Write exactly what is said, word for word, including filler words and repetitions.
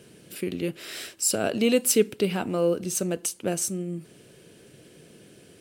følge. Så lille tip, det her med ligesom at være sådan,